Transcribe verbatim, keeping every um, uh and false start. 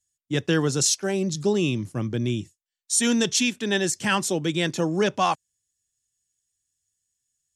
Yet there was a strange gleam from beneath. Soon the chieftain and his council began to rip off